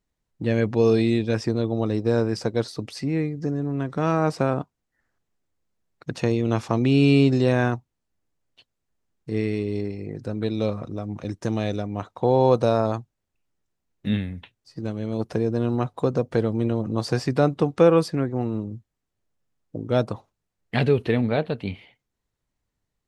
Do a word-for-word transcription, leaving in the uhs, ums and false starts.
Ya me puedo ir haciendo como la idea de sacar subsidio y tener una casa, ¿cachai? Una familia, eh, también lo- la- el tema de las mascotas. Mm, Sí, también me gustaría tener mascotas, pero a mí no, no sé si tanto un perro, sino que un, un gato. Ah, ¿te gustaría un gato a ti?